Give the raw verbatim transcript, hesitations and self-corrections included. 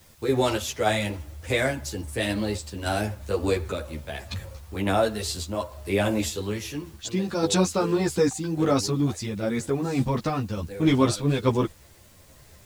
We want Australian parents and families to know that we've got you back. We know this is not the only solution. Știm că aceasta nu este singura soluție, dar este una importantă. Unii vor spune că vor